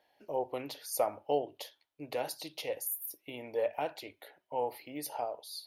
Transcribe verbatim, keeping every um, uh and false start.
Opened some old, dusty chests in the attic of his house.